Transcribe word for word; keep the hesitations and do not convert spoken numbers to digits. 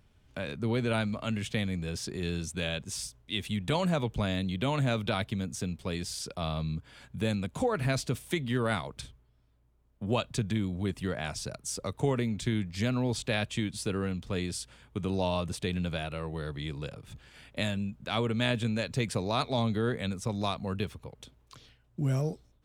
uh, the way that I'm understanding this is that if you don't have a plan, you don't have documents in place, um, then the court has to figure out what to do with your assets according to general statutes that are in place with the law of the state of Nevada or wherever you live. And I would imagine that takes a lot longer and it's a lot more difficult. Well,